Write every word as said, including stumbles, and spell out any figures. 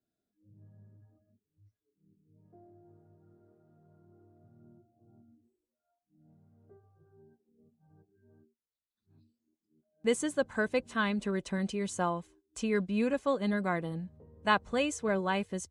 This is the perfect time to return to yourself, to your beautiful inner garden, that place where life is